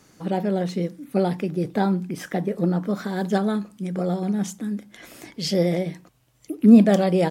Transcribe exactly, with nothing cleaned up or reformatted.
Vravila, že bola, keď je tam, skade ona pochádzala, nebola ona tam, že neberali